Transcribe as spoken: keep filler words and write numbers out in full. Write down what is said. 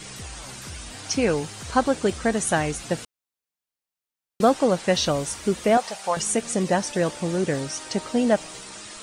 two. Publicly criticize the local officials who failed to force six industrial polluters to clean up